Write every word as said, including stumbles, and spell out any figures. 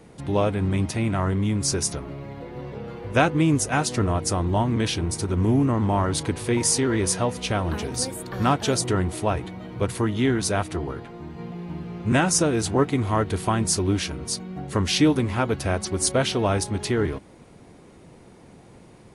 blood and maintain our immune system. That means astronauts on long missions to the Moon or Mars could face serious health challenges, not just during flight, but for years afterward. NASA is working hard to find solutions, from shielding habitats with specialized material